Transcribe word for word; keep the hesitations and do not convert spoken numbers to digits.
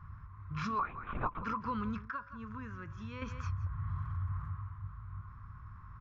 Джой, тебя по-другому никак не вызвать, есть?